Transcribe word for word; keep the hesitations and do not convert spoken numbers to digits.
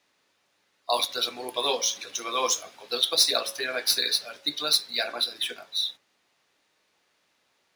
Els desenvolupadors i els jugadors amb comptes especials tenen accés a articles i armes addicionals.